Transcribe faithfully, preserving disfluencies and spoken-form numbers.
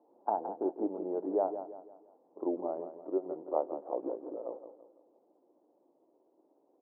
อ่านหนังสือพิมพ์มีหรือยังรู้ไหมเรื่องนั้นกลายเป็นข่าวใหญ่แล้ว